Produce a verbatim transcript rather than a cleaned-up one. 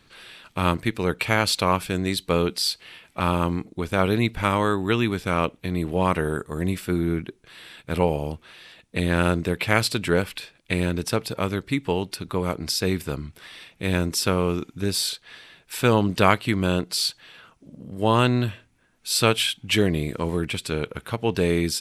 Um, people are cast off in these boats um, without any power, really without any water or any food at all. And they're cast adrift, and it's up to other people to go out and save them. And so this film documents one such journey over just a, a couple days